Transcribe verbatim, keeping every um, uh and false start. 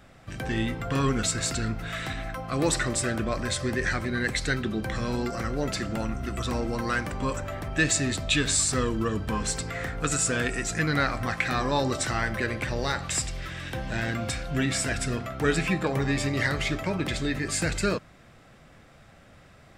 The boner system, I was concerned about this with it having an extendable pole, and I wanted one that was all one length, but this is just so robust. As I say, it's in and out of my car all the time, getting collapsed and reset up, whereas if you've got one of these in your house, you'll probably just leave it set up.